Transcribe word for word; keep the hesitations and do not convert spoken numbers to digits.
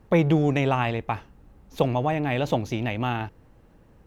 ไปดูในไลน์เลยปะส่งมาว่ายังไงแล้วส่งสีไหนมา